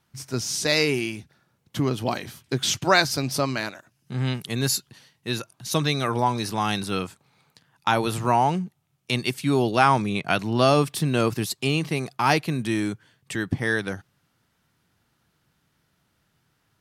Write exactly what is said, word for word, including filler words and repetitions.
to say to his wife, express in some manner. Mm-hmm. And this is something along these lines of, I was wrong, and if you allow me, I'd love to know if there's anything I can do to repair the